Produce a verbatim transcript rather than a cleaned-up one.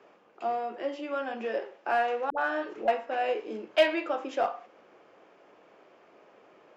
Um, S G one hundred. I want Wi-Fi in every coffee shop.